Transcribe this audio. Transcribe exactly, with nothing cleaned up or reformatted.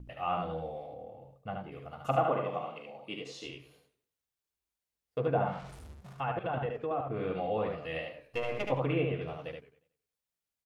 あのなんていうかな、肩こりとかにもいいですし、普段、はい、普段デスクワークも多いので、で結構クリエイティブなので、